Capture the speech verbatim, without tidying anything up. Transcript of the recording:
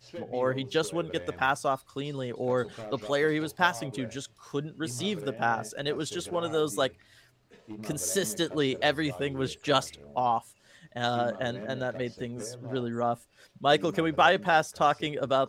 or he just wouldn't get the pass off cleanly, or the player he was passing to just couldn't receive the pass. And it was just one of those, like, consistently everything was just off. Uh, and, and that made things really rough. Michael, can we bypass talking about